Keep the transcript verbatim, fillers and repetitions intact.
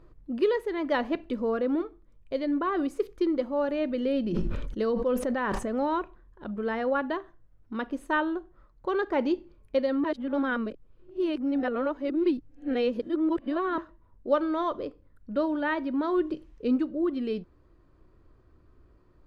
gila Sénégal heɓti hoore mum eɗen mbawi siftinde hooreɓe leydi Léopold Sédar Senghor Abdoulaye Wade Macky Sall kono kadi eɗen mbajuɗumaɓe yegni belono hembi nayi heɓi gurdi wa wonnoɓe dowlaji mawdi e njuɓuuji leydi